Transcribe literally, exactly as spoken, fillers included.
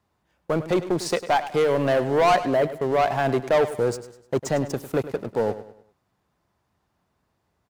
When people sit back here on their right leg for right-handed golfers, they tend to flick at the ball.